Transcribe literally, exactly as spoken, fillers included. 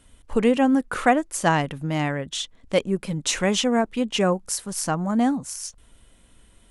Put it on the credit side of marriage that you can treasure up your jokes for someone else.